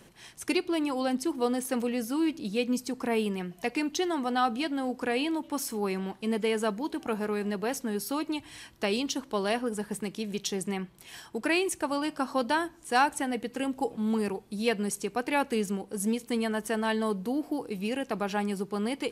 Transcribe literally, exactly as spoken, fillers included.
Скріплені у ланцюг вони символізують єдність України. Таким чином вона об'єднує Україну по-своєму і не дає забути про Героїв Небесної Сотні та інших полеглих захисників вітчизни. Українська велика хода – це акція на підтримку миру, єдності, патріотизму, зміцнення національного духу, віри та бажання зупинити